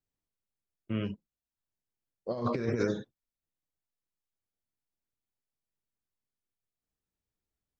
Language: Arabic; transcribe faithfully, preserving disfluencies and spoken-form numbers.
امم. اه كده كده.